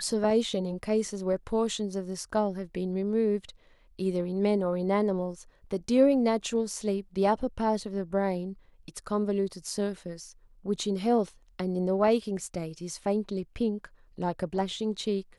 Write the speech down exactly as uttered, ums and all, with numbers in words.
observation in cases where portions of the skull have been removed, either in men or in animals, that during natural sleep the upper part of the brain, its convoluted surface, which in health and in the waking state is faintly pink, like a blushing cheek,